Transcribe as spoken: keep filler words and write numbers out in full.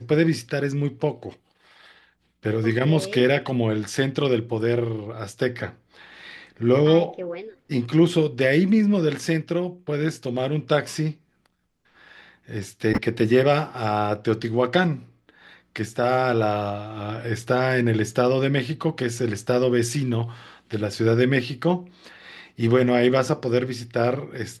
puede visitar es muy poco, pero Ok. digamos que era como el centro del poder azteca. Ay, Luego, qué bueno. incluso de ahí mismo del centro, puedes tomar un taxi, este, que te lleva a Teotihuacán, que está, a la, está en el Estado de México, que es el estado vecino de la Ciudad de México. Y bueno, ahí vas a poder visitar,